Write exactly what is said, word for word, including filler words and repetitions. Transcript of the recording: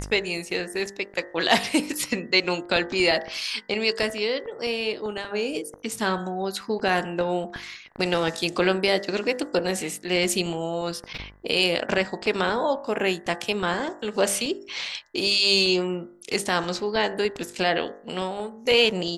experiencias espectaculares de nunca olvidar. En mi ocasión, eh, una vez estábamos jugando, bueno, aquí en Colombia, yo creo que tú conoces, le decimos eh, rejo quemado o correíta quemada, algo así. Y mm, estábamos jugando y pues claro, uno de niño